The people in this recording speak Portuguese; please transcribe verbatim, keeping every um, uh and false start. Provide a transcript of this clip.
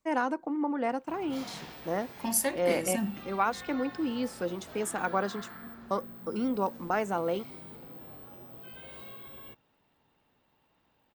considerada como uma mulher atraente, né. Com Eh certeza. eh, eu acho que é muito isso, a gente pensa agora a gente hã, indo mais além